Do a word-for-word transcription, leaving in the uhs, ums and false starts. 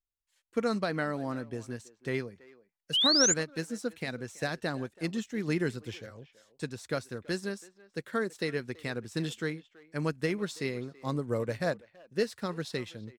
put on by Marijuana Business Daily. As part of that event, Business of Cannabis sat down with industry leaders at the show to discuss their business, the current state of the cannabis industry, and what they were seeing on the road ahead. This conversation